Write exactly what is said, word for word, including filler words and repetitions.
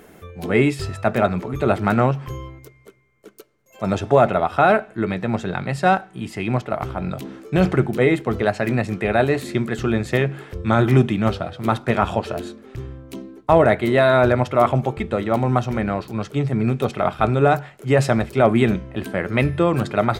Como veis, se está pegando un poquito las manos. Cuando se pueda trabajar, lo metemos en la mesa y seguimos trabajando. No os preocupéis porque las harinas integrales siempre suelen ser más glutinosas, más pegajosas. Ahora que ya le hemos trabajado un poquito, llevamos más o menos unos quince minutos trabajándola, ya se ha mezclado bien el fermento, nuestra masa